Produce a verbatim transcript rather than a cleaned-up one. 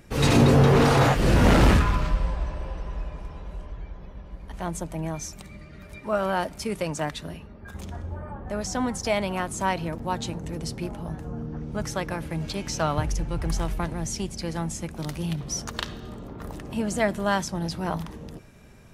I found something else. Well, uh, two things, actually. There was someone standing outside here watching through this peephole. Looks like our friend Jigsaw likes to book himself front row seats to his own sick little games. He was there at the last one as well.